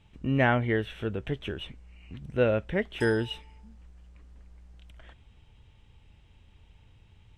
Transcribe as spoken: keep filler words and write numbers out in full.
Now here's for the pictures. The pictures